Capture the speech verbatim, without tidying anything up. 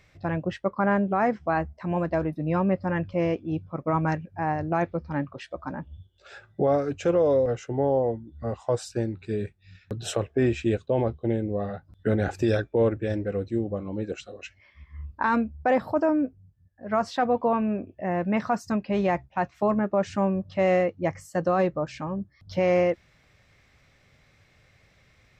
میتونن گوش بکنن لایو و تمام دور دنیا میتونن که این پروگرام لایو بتونن گوش بکنن. و چرا شما خواستین که دو سال پیش اقدام کنین و یعنی هفته یک بار بیاین به رادیو و برنامه داشته باشین؟ برای خودم راست شب بگم میخواستم که یک پلتفرم باشم که یک صدای باشم که